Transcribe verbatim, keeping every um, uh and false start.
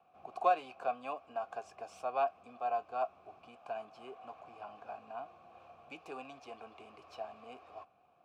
Gutwara iyi kamyo ni akazi gasaba imbaraga, ubwitange no kwihangana bitewe n'ingendo ndende cyane.